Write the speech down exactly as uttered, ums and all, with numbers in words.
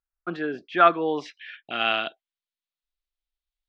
juggles, uh,